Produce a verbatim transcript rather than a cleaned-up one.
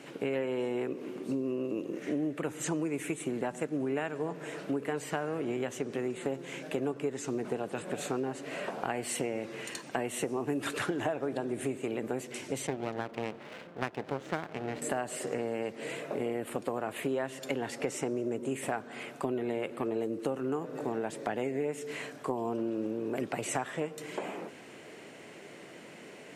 eh, un proceso muy difícil de hacer, muy largo, muy cansado, y ella siempre dice que no quiere someter a otras personas a ese, a ese momento tan largo y tan difícil. Entonces es ella la que, la que posa en estas eh, eh, fotografías en las que se mimetiza con el, con el entorno, con las paredes, con el paisaje.